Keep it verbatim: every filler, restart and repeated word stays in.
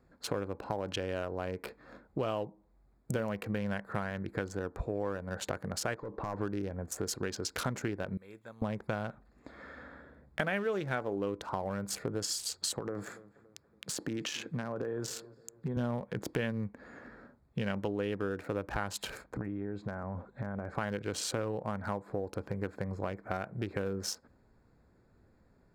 sort of apologia like, well, they're only committing that crime because they're poor and they're stuck in a cycle of poverty and it's this racist country that made them like that. And I really have a low tolerance for this sort of speech nowadays. You know, it's been, you know, belabored for the past three years now, and I find it just so unhelpful to think of things like that, because